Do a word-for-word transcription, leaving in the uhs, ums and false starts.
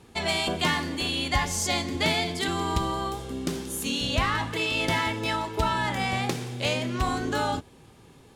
Candida scende giù, si aprirà il mio cuore e il mondo.